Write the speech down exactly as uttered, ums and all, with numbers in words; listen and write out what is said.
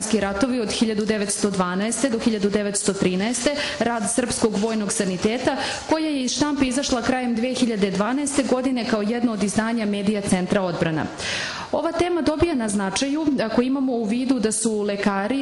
ratovi od hiljadu devetsto dvanaeste. do hiljadu devetsto trinaeste. rad Srpskog vojnog saniteta, koja je iz štampe izašla krajem dve hiljade dvanaeste. godine kao jedno od izdanja Medija centra Odbrana. Ova tema dobija na značaju ako imamo u vidu da su lekari